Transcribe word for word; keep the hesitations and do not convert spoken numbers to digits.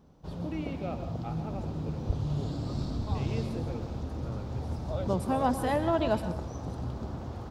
소리가 아하가 샀거든요. 에이에스엠알로 장난을 했어. 너 설마 샐러리가 샀어?